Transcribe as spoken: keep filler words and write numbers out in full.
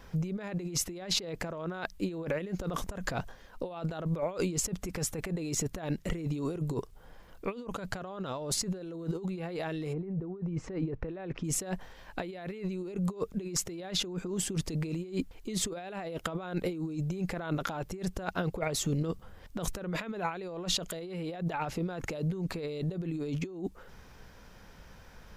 diimaha dhageystayaasha ee Corona iyo warcelinta dhakhtarka oo aad Arbaco iyo Sabti kasta ka dhageysataan Radio Ergo. Cudurka Corona oo sida la wada og yahay aan la helin dawadiisa iyo talaalkiisa ayaa Radio Ergo dhageystayaasha wuxuu u suurtageliyay in su'aalaha ay qabaan ay weydiin karaan dhaqaatiirta aan ku casuuno. Dhakhtar Maxamed Cali oo la shaqeeya hay'adda caafimaadka adduunka ee W H O